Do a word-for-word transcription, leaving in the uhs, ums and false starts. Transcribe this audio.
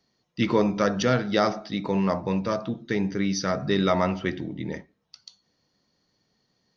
di contagiar gli altri con una bontà tutta intrisa della mansuetudine.